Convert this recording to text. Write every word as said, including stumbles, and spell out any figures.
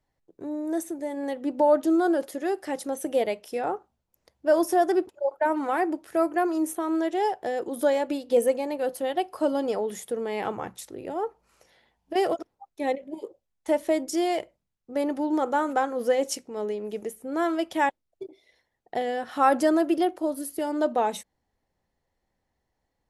Hmm, Nasıl denilir? Bir borcundan ötürü kaçması gerekiyor. Ve o sırada bir program var. Bu program insanları e, uzaya bir gezegene götürerek koloni oluşturmaya amaçlıyor. Ve o da yani bu tefeci beni bulmadan ben uzaya çıkmalıyım gibisinden ve kendi e, harcanabilir pozisyonda baş.